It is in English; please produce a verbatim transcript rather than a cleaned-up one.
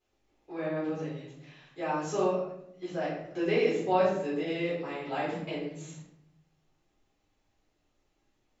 wherever that is. Yeah, so it's like the day it spoils is the day my life ends.